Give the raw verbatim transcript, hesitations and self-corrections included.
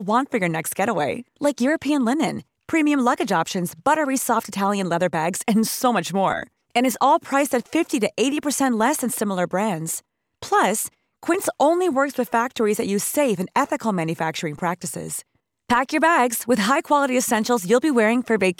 want for your next getaway, like European linen, premium luggage options, buttery soft Italian leather bags, and so much more. And is all priced at fifty to eighty percent less than similar brands. Plus, Quince only works with factories that use safe and ethical manufacturing practices. Pack your bags with high-quality essentials you'll be wearing for vacation